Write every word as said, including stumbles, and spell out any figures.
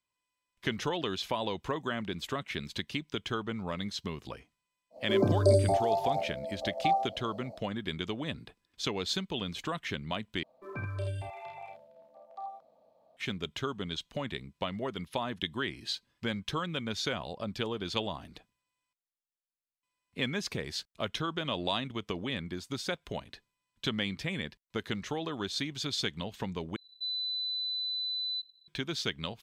Controllers follow programmed instructions to keep the turbine running smoothly. An important control function is to keep the turbine pointed into the wind, so a simple instruction might be the turbine is pointing by more than five degrees, then turn the nacelle until it is aligned. In this case, a turbine aligned with the wind is the set point. To maintain it, the controller receives a signal from the wind to the signal